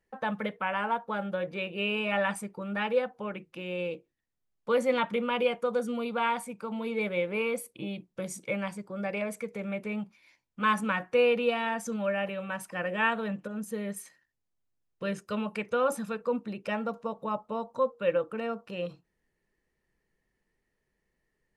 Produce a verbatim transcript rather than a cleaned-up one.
tan preparada cuando llegué a la secundaria porque pues en la primaria todo es muy básico, muy de bebés y pues en la secundaria ves que te meten más materias, un horario más cargado, entonces pues como que todo se fue complicando poco a poco, pero creo que